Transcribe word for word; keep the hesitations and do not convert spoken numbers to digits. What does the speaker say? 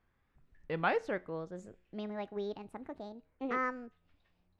In my circles, it's mainly like weed and some cocaine. Mm-hmm. Um,